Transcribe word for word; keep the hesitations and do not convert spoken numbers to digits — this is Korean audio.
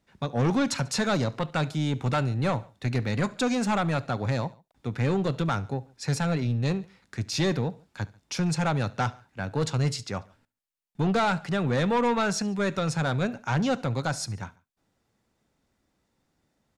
막 얼굴 자체가 예뻤다기보다는요, 되게 매력적인 사람이었다고 해요. 또 배운 것도 많고 세상을 읽는 그 지혜도 갖춘 사람이었다라고 전해지죠. 뭔가 그냥 외모로만 승부했던 사람은 아니었던 것 같습니다.